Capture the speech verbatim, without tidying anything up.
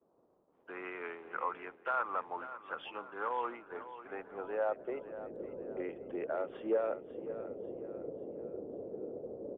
de orientar la movilización de hoy del gremio de A T E este, hacia